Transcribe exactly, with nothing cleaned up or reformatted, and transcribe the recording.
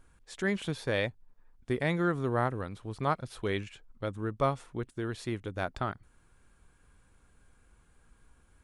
Strange to say, the anger of the Radharans was not assuaged by the rebuff which they received at that time.